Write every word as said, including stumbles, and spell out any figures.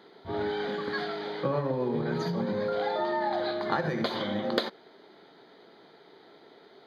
Oh, that's funny. I think it's funny.